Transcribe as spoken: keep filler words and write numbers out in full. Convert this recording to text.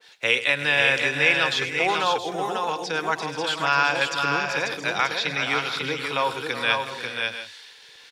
Hey, en uh, de Nederlandse porno-omroep had uh, Martin Bosma het genoemd, hè? Uh, aangezien de Jurgen Geluk, geloof ik, een... Uh,